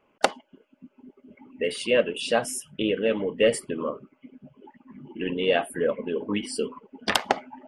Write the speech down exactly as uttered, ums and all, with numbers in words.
Des chiens de chasse erraient modestement, le nez à fleur de ruisseau.